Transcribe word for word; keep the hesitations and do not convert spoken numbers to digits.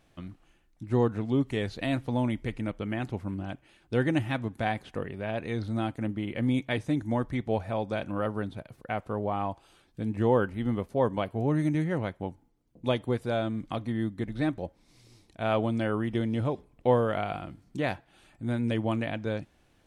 um, George Lucas and Filoni picking up the mantle from that, they're going to have a backstory. That is not going to be... I mean, I think more people held that in reverence after a while than George, even before. Like, well, what are you going to do here? Like, well, like with... Um, I'll give you a good example. Uh, when they're redoing New Hope. Or, uh, yeah. And then they wanted to add the...